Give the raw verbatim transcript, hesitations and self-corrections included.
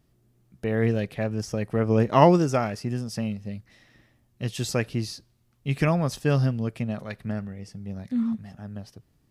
Barry like have this like revelation, all with his eyes. He doesn't say anything. It's just like he's, you can almost feel him looking at like memories and being like, mm-hmm. oh man, I messed up